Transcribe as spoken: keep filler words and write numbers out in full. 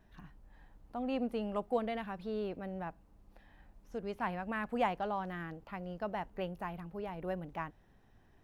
ค่ะต้องรีบจริงรบกวนด้วยนะคะพี่มันแบบสุดวิสัยมากๆผู้ใหญ่ก็รอนานทางนี้ก็แบบเกรงใจทางผู้ใหญ่ด้วยเหมือนกัน